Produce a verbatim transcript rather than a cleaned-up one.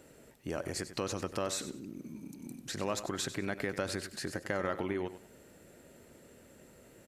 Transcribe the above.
Ja, ja sitten toisaalta taas siinä laskurissakin näkee, tai sitä käyrää kun liuut